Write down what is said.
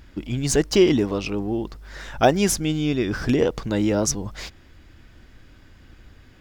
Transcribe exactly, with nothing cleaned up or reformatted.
и незатейливо живут. Они сменили хлеб на язву